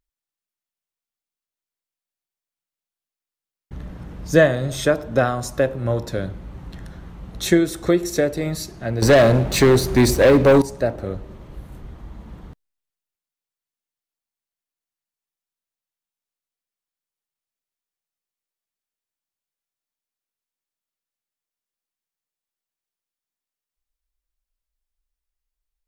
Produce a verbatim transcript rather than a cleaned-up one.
Then shut down step motor. Choose quick settings and then choose disable stepper.